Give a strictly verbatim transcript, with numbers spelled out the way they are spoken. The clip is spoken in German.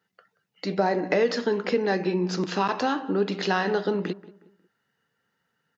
Die beiden älteren Kinder gingen zum Vater, nur die kleineren blieben.